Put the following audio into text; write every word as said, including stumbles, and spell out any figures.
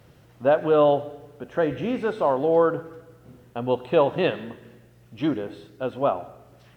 that will betray Jesus, our Lord, and will kill him, Judas, as well.